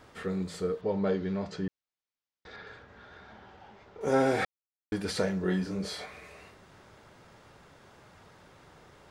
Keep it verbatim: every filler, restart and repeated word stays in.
difference, uh, well maybe not a uh, the same reasons.